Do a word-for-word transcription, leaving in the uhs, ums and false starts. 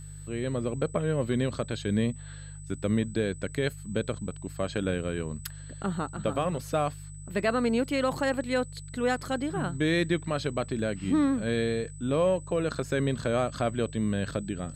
אז הרבה פעמים מבינים אחד את השני, זה תמיד תקף, בטח בתקופה של ההיריון. דבר נוסף, וגם המיניות היא לא חייבת להיות תלוית חדירה. בדיוק מה שבאתי להגיד. לא כל יחסי מין חייב להיות עם חדירה.